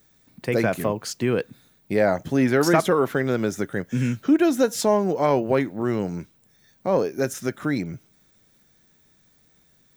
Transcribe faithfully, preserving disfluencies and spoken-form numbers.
Take Thank that, you. folks. Do it. Yeah, please. Everybody Stop. start referring to them as the Cream. Mm-hmm. Who does that song, oh, White Room? Oh, that's the Cream.